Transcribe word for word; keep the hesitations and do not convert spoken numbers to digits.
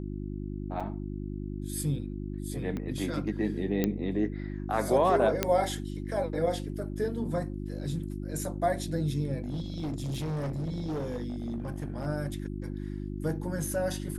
Tá? Sim. Sim, ele, é, tem, tem que ter, ele, ele agora. Eu, eu acho que, cara, eu acho que tá tendo, vai, a gente, essa parte da engenharia, de engenharia e matemática, vai começar, acho que